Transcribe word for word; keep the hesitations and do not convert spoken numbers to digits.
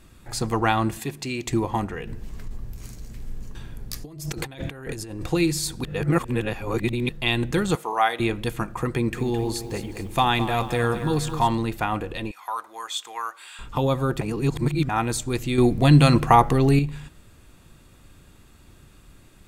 of around fifty to one hundred. Once the connector is in place, and there's a variety of different crimping tools that you can find out there, most commonly found at any hardware store. However, to be honest with you, when done properly,